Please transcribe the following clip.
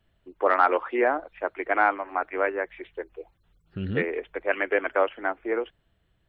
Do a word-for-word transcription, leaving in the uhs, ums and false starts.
y por analogía se aplican a la normativa ya existente, uh-huh. eh, especialmente de mercados financieros,